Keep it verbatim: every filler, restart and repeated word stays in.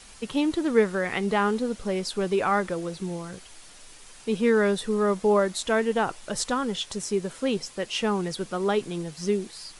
They came to the river and down to the place where the Argo was moored. The heroes who were aboard started up, astonished to see the fleece that shone as with the lightning of Zeus.